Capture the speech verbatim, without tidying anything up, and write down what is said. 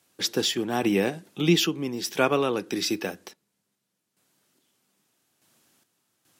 estacionària li subministrava l'electricitat.